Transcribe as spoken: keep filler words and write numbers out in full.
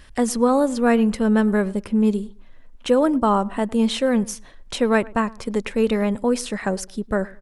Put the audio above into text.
As well as writing to a member of the committee, Joe and Bob had the assurance to write back to the trader and oyster housekeeper.